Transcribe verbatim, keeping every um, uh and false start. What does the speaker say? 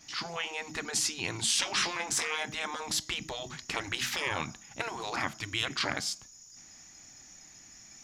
destroying intimacy and social anxiety amongst people can be found and will have to be addressed.